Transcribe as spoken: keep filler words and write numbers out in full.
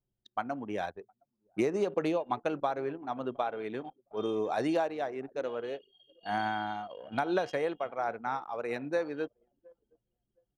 பண்ண முடியாது. எது எப்படியோ மக்கள் பார்வையிலும் நமது பார்வையிலும் ஒரு அதிகாரியா இருக்கிறவர் நல்ல செயல்படுறாருன்னா அவர் எந்த வித